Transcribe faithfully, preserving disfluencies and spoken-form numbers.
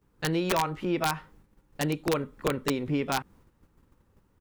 อันนี้ย้อนพี่ปะอันนี้กวนกวนตีนพี่ปะ